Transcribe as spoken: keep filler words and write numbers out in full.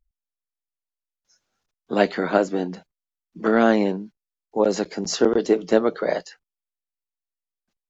Like her husband, Bryan was a conservative Democrat.